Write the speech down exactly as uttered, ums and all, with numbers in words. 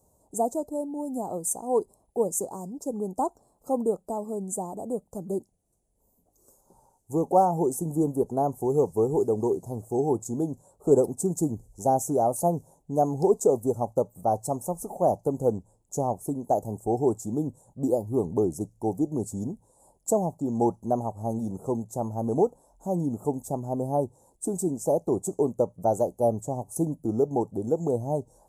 Giá cho thuê mua nhà ở xã hội của dự án trên nguyên tắc không được cao hơn giá đã được thẩm định. Vừa qua, Hội Sinh viên Việt Nam phối hợp với Hội đồng đội thành phố Hồ Chí Minh khởi động chương trình Gia sư áo xanh nhằm hỗ trợ việc học tập và chăm sóc sức khỏe tâm thần cho học sinh tại thành phố Hồ Chí Minh bị ảnh hưởng bởi dịch covid mười chín. Trong học kỳ một năm học hai nghìn không trăm hai mươi mốt hai nghìn không trăm hai mươi hai, chương trình sẽ tổ chức ôn tập và dạy kèm cho học sinh từ lớp một đến lớp mười hai